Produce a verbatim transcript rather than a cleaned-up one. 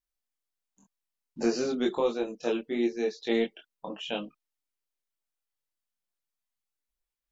This is because enthalpy is a state function.